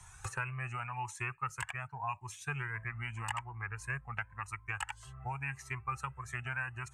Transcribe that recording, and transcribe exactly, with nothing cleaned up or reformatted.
Cell में जो है ना वो सेव कर सकते हैं, तो आप उससे रिलेटेड भी जो है ना वो मेरे से कॉन्टेक्ट कर सकते हैं। बहुत ही एक सिंपल सा प्रोसीजर है, जस्ट